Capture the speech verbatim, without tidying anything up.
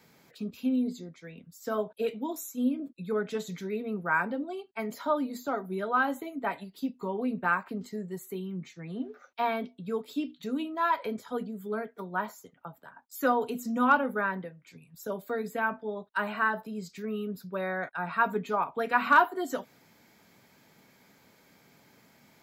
continues your dream. So it will seem you're just dreaming randomly until you start realizing that you keep going back into the same dream, and you'll keep doing that until you've learned the lesson of that. So it's not a random dream. So for example, I have these dreams where I have a job. Like I have this